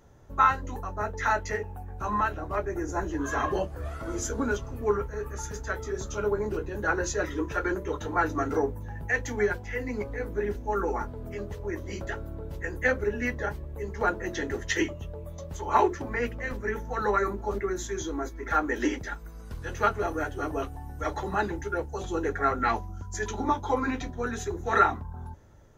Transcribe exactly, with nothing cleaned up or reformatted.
Bantu abathathe amandla babeke ezandleni zabo. Sekunesikhubulo esisithathile sithole kwenye indoda endala esiyadlula emhlabeni uDoctor Myles Munroe ethi we are turning every follower into a leader and every leader into an agent of change. So how to make every follower yomkhonto wesizwe must become a leader. That's what we are, we are, we are commanding to the forces on the ground now. Sithi kuma community policing forum